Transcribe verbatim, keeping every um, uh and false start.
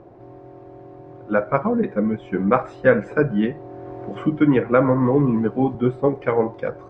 La parole est à Monsieur Martial Saddier, pour soutenir l'amendement numéro deux cent quarante-quatre.